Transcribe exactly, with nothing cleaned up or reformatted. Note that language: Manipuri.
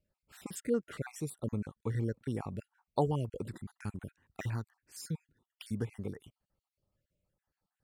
ꯐꯤꯖꯤꯀꯦꯜ ꯀ꯭ꯔꯥꯏꯁꯤꯁ ꯑꯃꯅ ꯑꯣꯏꯍꯜꯂꯛꯄ ꯌꯥꯕ ꯑꯋꯥꯕ ꯑꯗꯨꯒꯤ ꯃꯇꯥꯡꯗ ꯑꯩꯍꯥꯛ ꯁꯨꯝ ꯀꯤꯕ ꯍꯦꯟꯒꯠꯂꯛꯏ꯫